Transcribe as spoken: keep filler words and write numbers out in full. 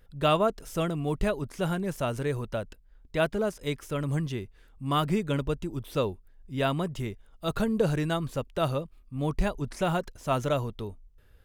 गावात सण मोठ्या उत्साहाने साजरे होतात, त्यातलाच एक सण म्हणजे माघी गणपती उत्सव, यामध्ये अखंड हरिनाम सप्ताह मोठ्या उत्साहात साजरा होतो.